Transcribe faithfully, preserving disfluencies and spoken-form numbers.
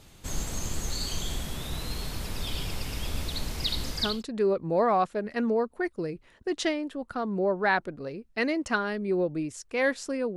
Come to do it more often and more quickly, the change will come more rapidly, and in time you will be scarcely aware